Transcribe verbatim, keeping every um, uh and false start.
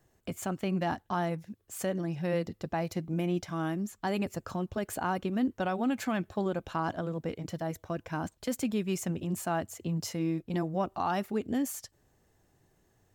It's something that I've certainly heard debated many times. I think it's a complex argument, but I want to try and pull it apart a little bit in today's podcast, just to give you some insights into, you know, what I've witnessed.